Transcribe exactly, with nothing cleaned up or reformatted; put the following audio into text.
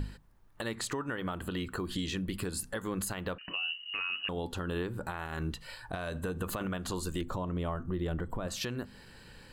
an extraordinary amount of elite cohesion because everyone signed up no alternative, and uh, the the fundamentals of the economy aren't really under question.